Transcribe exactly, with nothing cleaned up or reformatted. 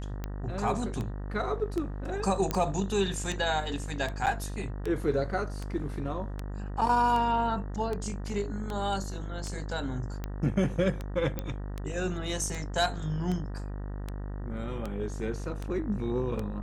O é, Kabuto? O Kabuto, é. O, Ka- o Kabuto, ele foi da, ele foi da Akatsuki? Ele foi da Akatsuki no final. Ah, pode crer. Nossa, eu não ia acertar nunca. Eu não ia acertar nunca. Não, essa, essa foi boa, mano.